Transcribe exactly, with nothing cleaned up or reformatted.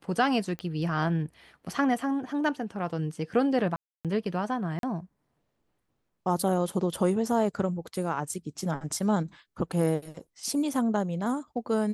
보장해주기 위한 뭐 상내 상, 상담센터라든지 그런 데를 만들기도 하잖아요. 맞아요. 저도 저희 회사에 그런 복지가 아직 있지는 않지만 그렇게 심리 상담이나 혹은